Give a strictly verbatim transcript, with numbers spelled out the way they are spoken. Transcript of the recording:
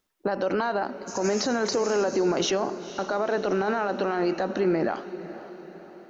La tornada, que comença en el seu relatiu major, acaba retornant a la tonalitat primera.